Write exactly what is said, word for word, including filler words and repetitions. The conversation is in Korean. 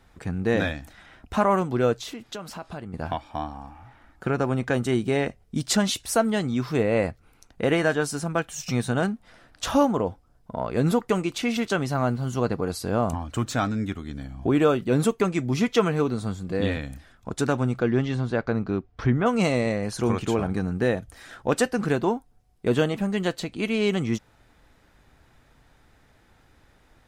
했는데 네. 팔월은 무려 칠 점 사팔입니다. 아하. 그러다 보니까 이제 이게 이천십삼 년 이후에 엘에이 다저스 선발 투수 중에서는 처음으로 어, 연속 경기 칠 실점 이상한 선수가 돼버렸어요. 아, 좋지 않은 기록이네요. 오히려 연속 경기 무실점을 해오던 선수인데 예. 어쩌다 보니까 류현진 선수 약간 그 불명예스러운 그렇죠. 기록을 남겼는데 어쨌든 그래도 여전히 평균 자책 일 위는 유지.